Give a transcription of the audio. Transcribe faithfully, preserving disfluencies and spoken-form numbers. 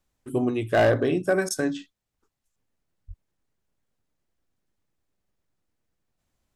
comunicar, é bem interessante.